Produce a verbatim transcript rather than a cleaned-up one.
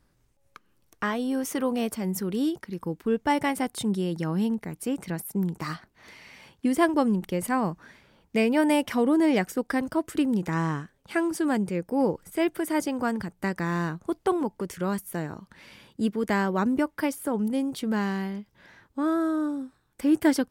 아이유 스롱의 잔소리 그리고 볼빨간 사춘기의 여행까지 들었습니다. 유상범님께서 내년에 결혼을 약속한 커플입니다. 향수 만들고 셀프 사진관 갔다가 호떡 먹고 들어왔어요. 이보다 완벽할 수 없는 주말. 와, 데이트하셨